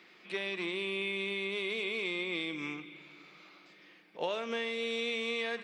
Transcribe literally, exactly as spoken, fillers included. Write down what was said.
كريم ومن